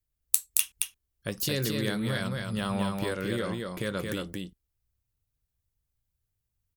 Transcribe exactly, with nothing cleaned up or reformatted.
acel i wi angwen nyango pyera aryo kelo abic.